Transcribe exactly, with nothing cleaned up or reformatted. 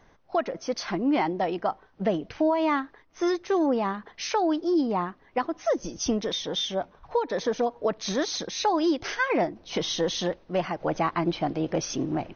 或者其成员的一个委托呀、资助呀、受益呀，然后自己亲自实施，或者是说我指使受益他人去实施危害国家安全的一个行为。